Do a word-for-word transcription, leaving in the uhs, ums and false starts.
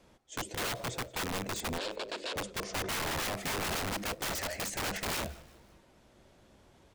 Sus trabajos actualmente son muy cotizados por su ortografía y técnica paisajista refinada.